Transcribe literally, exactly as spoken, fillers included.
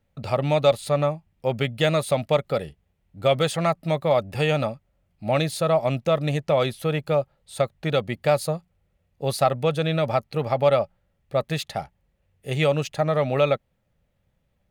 ଧର୍ମ ଦର୍ଶନ ଓ ବିଜ୍ଞାନ ସମ୍ପର୍କରେ ଗବେଷଣାତ୍ମକ ଅଧ୍ୟୟନ ମଣିଷର ଅନ୍ତର୍ନିହିତ ଐଶ୍ୱରିକ ଶକ୍ତିର ବିକାଶ ଓ ସାର୍ବଜନୀନ ଭ୍ରାତୃଭାବର ପ୍ରତିଷ୍ଠା ଏହି ଅନୁଷ୍ଠାନର ମୂଳଲକ୍ଷ୍ୟ ।